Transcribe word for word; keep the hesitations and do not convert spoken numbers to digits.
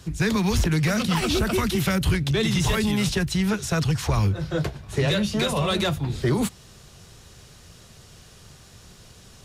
Vous savez, Bobo, c'est le gars qui, chaque fois qu'il fait un truc, Belle qui prend une initiative, c'est un truc foireux. C'est hallucinant. C'est ouf.